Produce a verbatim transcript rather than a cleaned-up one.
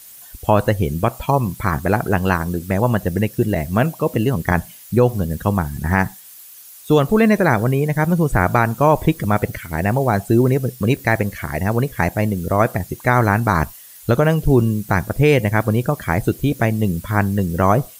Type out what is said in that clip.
พอจะเห็นบอททอมผ่านไปแล้วลางๆหรือแม้ว่ามันจะไม่ได้ขึ้นแรงมันก็เป็นเรื่องของการโยกเงินกันเข้ามานะฮะส่วนผู้เล่นในตลาดวันนี้นะครับนักทุนสถาบันก็พลิกกลับมาเป็นขายนะเมื่อวานซื้อวันนี้วันนี้กลายเป็นขายนะครับวันนี้ขายไปหนึ่งร้อยแปดสิบเก้าล้านบาทแล้วก็นักทุนต่างประเทศนะครับวันนี้ก็ขายสุทธิไป หนึ่งพันหนึ่งร้อย